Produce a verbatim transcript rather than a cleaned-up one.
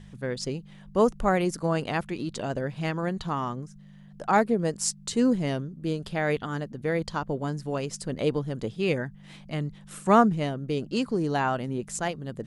controversy, both parties going after each other, hammer and tongs, the arguments to him being carried on at the very top of one's voice to enable him to hear, and from him being equally loud in the excitement of the